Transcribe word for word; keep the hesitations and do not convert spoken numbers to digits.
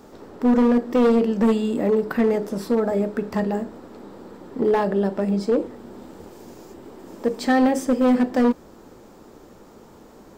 पूर्ण तेल, दही आणि खाण्याचा सोडा या पिठाला लागला पाहिजे. तर छान असं हे हाताने